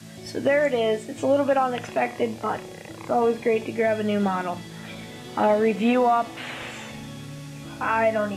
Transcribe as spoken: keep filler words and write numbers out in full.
So there it is. It's a little bit unexpected, but it's always great to grab a new model. Uh, review up, I don't even